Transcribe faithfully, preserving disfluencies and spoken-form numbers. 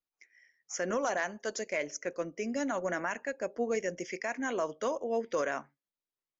S'anul·laran tots aquells que continguen alguna marca que puga identificar-ne l'autor o autora.